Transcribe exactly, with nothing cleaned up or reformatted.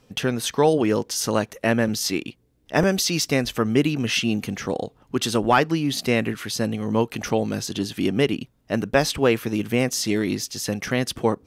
and turn the scroll wheel to select M M C. M M C stands for MIDI Machine Control, which is a widely used standard for sending remote control messages via MIDI, and the best way for the Advanced series to send transport